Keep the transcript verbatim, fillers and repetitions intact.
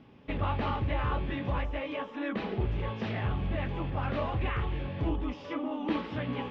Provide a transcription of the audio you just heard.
Попался, отбивайся, если будет чем. Смерть у порога, будущему лучше не